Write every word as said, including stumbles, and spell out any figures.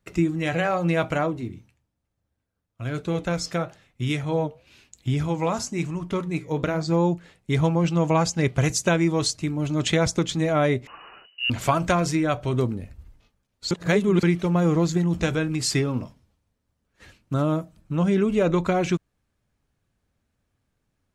aktívne reálny a pravdivý. Ale je to otázka jeho, jeho vlastných vnútorných obrazov, jeho možno vlastnej predstavivosti, možno čiastočne aj fantázie a podobne. Sú takí ľudia, ktorí to majú rozvinuté veľmi silno. No, mnohí ľudia dokážu